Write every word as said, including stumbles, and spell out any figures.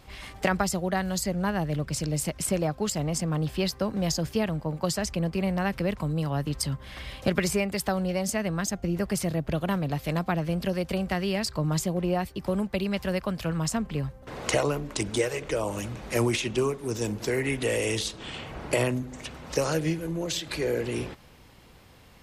Trump asegura no ser nada de lo que se le, se le acusa en ese manifiesto. Me asociaron con cosas que no tienen nada que ver conmigo, ha dicho. El presidente estadounidense además ha pedido que se reprograme la cena para dentro de treinta días con más seguridad y con un perímetro de control más amplio. Tell him to get it going and we should do it within thirty days and they'll have even more security.